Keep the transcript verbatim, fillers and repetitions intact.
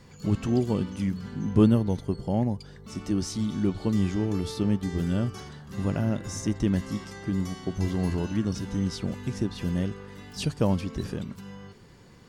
autour du bonheur d'entreprendre. C'était aussi le premier jour, le sommet du bonheur. Voilà ces thématiques que nous vous proposons aujourd'hui dans cette émission exceptionnelle sur quarante-huit F M.